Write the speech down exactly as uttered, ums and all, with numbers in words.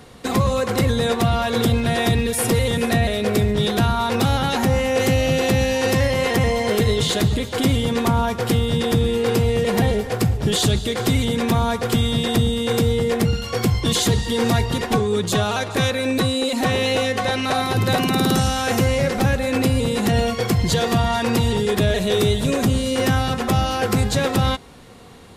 ओ दिल वाली नैन से नैन मिलाना है, शक की माँ की है, शक की माँ की, शक की माँ की पूजा करनी है, दना दना है भरनी है, जवानी रहे यूं ही आबाद जवान।